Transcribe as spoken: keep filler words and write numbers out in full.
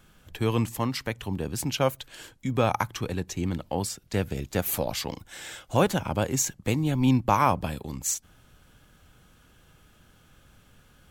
Redakteurin von Spektrum der Wissenschaft über aktuelle Themen aus der Welt der Forschung. Heute aber ist Benjamin Bahr bei uns.